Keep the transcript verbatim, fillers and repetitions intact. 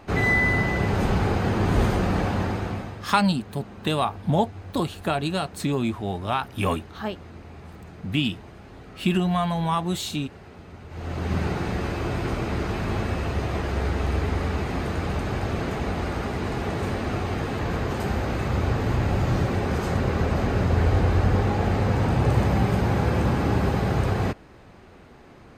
歯にとってはもっと光が強い方が良い、はい、B 昼間の眩しい。